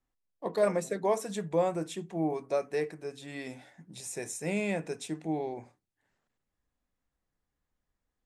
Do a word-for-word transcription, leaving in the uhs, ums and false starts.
Ô, cara, mas você gosta de banda tipo da década de, de sessenta, tipo.